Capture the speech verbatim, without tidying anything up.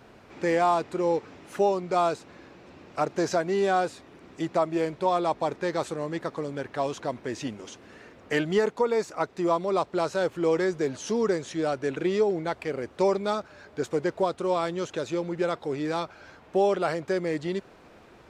teatro, fondas, artesanías y también toda la parte gastronómica con los mercados campesinos. El miércoles activamos la Plaza de Flores del Sur en Ciudad del Río, una que retorna después de cuatro años, que ha sido muy bien acogida por la gente de Medellín.